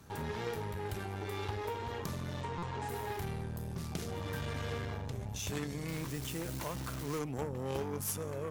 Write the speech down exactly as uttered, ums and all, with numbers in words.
Şimdiki aklım olsa